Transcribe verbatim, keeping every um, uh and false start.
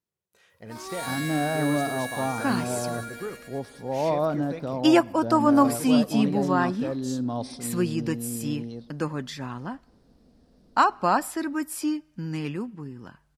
І як ото воно в світі й буває, своїй дочці догоджала, а пасербиці не любила.